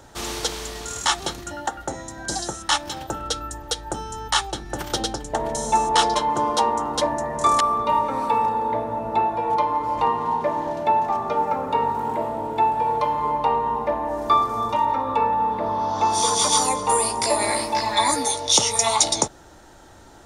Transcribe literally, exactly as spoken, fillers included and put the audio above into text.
Heartbreaker on the track.